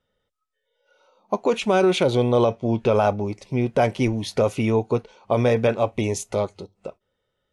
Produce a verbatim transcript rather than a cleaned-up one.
A kocsmáros azonnal a pult alá bújt, miután kihúzta a fiókot, amelyben a pénzt tartotta.